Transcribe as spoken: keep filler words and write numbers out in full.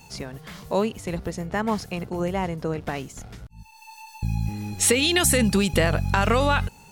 Hoy se los presentamos en Udelar en todo el país. Seguinos en Twitter, arroba